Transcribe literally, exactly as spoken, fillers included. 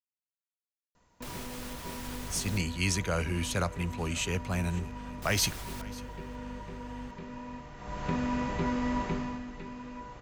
Sydney years ago who set up an employee share plan and basically